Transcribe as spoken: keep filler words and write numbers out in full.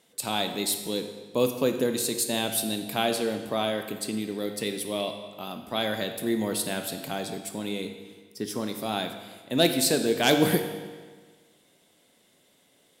tied. They split. Both played thirty-six snaps, and then Kaiser and Pryor continue to rotate as well. Um, Pryor had three more snaps than Kaiser, twenty-eight to twenty-five. And like you said, look, I work.